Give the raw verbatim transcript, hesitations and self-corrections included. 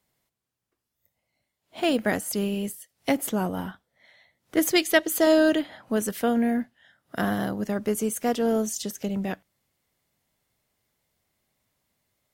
Hey Breasties, it's Lala. This week's episode was a phoner. Uh, with our busy schedules, just getting back